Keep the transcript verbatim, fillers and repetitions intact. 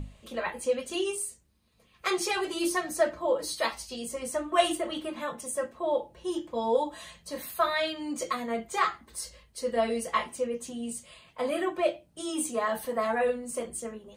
particular activities, and share with you some support strategies, so some ways that we can help to support people to find and adapt to those activities a little bit easier for their own sensory needs.